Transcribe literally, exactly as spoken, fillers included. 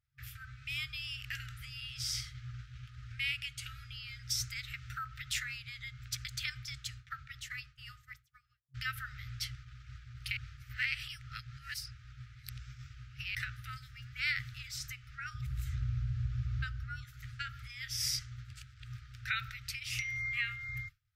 For many of these Magadonians that have perpetrated, attempted to perpetrate the overthrow of government. Okay, what was following that is the growth, a growth of this competition. Now,